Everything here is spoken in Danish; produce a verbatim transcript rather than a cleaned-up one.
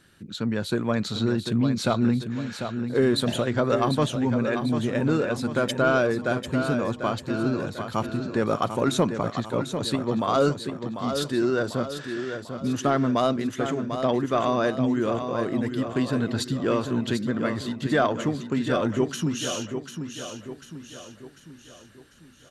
som jeg selv var interesseret i til min samling, øh, som så ikke har været armbandsure, men alt muligt andet. Altså, der, der, der er priserne også bare steget altså, kraftigt. Det har været ret voldsomt faktisk at, at se, hvor meget de er steget. Altså, nu snakker man meget om inflation på dagligvarer og alt muligt, og, og energipriserne, der stiger og sådan nogle ting, men man kan sige, de der auktionspriser og luksus,